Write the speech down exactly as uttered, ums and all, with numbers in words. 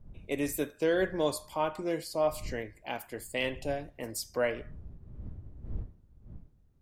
It is the third most popular soft drink after Fanta and Sprite.